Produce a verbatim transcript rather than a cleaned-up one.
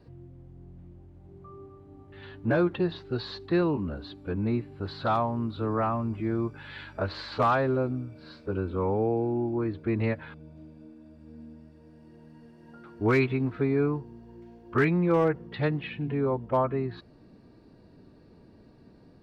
Notice the stillness beneath the sounds around you, a silence that has always been here, waiting for you. Bring your attention to your body.